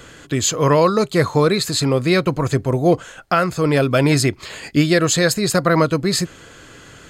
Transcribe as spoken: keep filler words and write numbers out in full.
της ρόλο και χωρίς τη συνοδεία του Πρωθυπουργού Άνθονι Αλμπανίζη. Η γερουσιαστής θα πραγματοποιήσει